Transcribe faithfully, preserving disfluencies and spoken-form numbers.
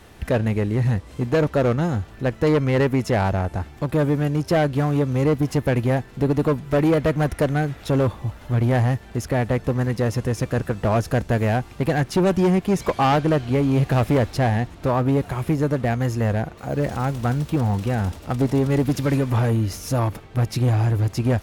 करने के लिए है। इधर करो ना, लगता है ये मेरे पीछे आ रहा था। ओके अभी मैं नीचे आ गया हूँ, ये मेरे पीछे पड़ गया। देखो देखो बड़ी अटैक मत करना। चलो बढ़िया है, इसका अटैक तो मैंने जैसे तैसे कर कर डॉज करता गया। लेकिन अच्छी बात यह है कि इसको आग लग गया, ये काफी अच्छा है। तो अभी ये काफी ज्यादा डैमेज ले रहा है। अरे आग बंद क्यों हो गया? अभी तो ये मेरे पीछे पड़ गया। भाई साहब बच गया यार, बच गया।